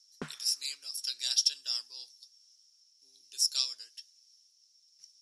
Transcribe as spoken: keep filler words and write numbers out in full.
It is named after Gaston Darboux, who discovered it.